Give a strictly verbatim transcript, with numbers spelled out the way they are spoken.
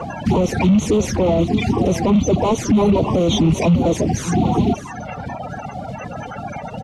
as M C squared is one of the best known equations in physics.